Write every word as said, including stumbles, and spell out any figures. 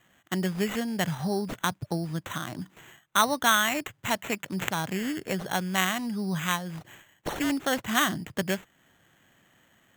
and the vision that holds up over time. Our guide, Patrick Msari, is a man who has seen firsthand the difference